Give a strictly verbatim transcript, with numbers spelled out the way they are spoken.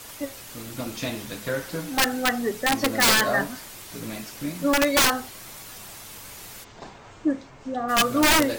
So we're going to change the character. มันวันหยุดราชการนะ to the main screen. ดูหรือยังหยุดยาวด้วย